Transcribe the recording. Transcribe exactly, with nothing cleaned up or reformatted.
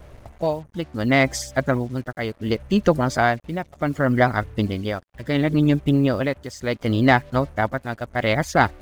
O click mo next at mapupunta kayo ulit dito kung saan pinaka-confirm lang ang pin ninyo. Lagay lang ninyo pin nyo ulit just like kanina, no? Dapat magkaparehas sa